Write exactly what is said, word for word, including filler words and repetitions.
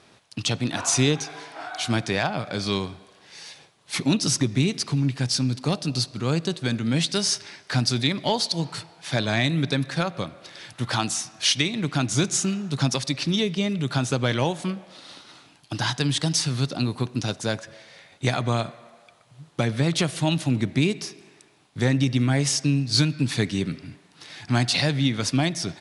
Und ich habe ihm erzählt, ich meinte, ja, also für uns ist Gebet Kommunikation mit Gott und das bedeutet, wenn du möchtest, kannst du dem Ausdruck verleihen mit deinem Körper. Du kannst stehen, du kannst sitzen, du kannst auf die Knie gehen, du kannst dabei laufen. Und da hat er mich ganz verwirrt angeguckt und hat gesagt, ja, aber bei welcher Form von Gebet werden dir die meisten Sünden vergeben? Er meinte, hä, wie, was meinst du?